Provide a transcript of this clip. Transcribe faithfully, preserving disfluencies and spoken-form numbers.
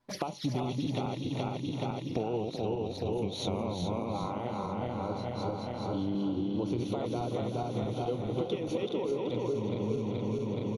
Passividade, posso, função, e você se faz, porque sei que eu